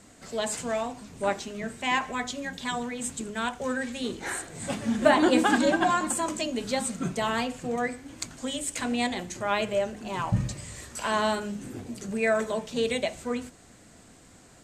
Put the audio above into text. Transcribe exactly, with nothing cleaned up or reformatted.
cholesterol, watching your fat, watching your calories. Do not order these. But if you want something to just die for, please come in and try them out. Um, we are located at forty